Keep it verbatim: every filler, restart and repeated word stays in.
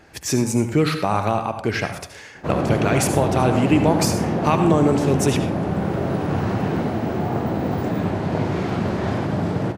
Zinsen für Sparer abgeschafft. Laut Vergleichsportal Verivox haben neunundvierzig